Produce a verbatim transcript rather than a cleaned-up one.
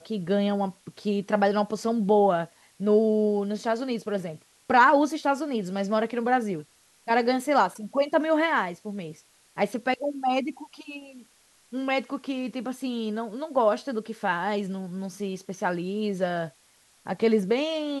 que ganha uma que trabalha numa posição boa no, nos Estados Unidos, por exemplo, para os Estados Unidos, mas mora aqui no Brasil. O cara ganha, sei lá, cinquenta mil reais por mês. Aí você pega um médico que um médico que, tipo assim, não, não gosta do que faz, não, não se especializa, aqueles bem